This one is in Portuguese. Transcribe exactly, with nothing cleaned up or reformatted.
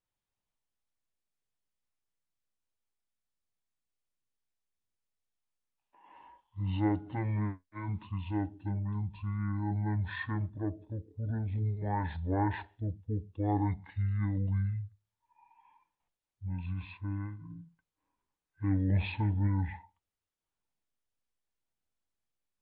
Exatamente, exatamente. E andamos sempre à procura do mais baixo para poupar aqui e ali. Mas isso é, é bom saber.